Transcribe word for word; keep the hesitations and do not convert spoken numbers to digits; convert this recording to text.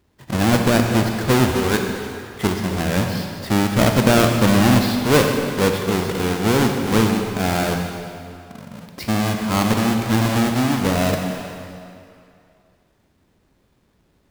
And I've got his cohort, Jason Harris, to talk about Banana Split, which is a really great uh, teen comedy kind of movie that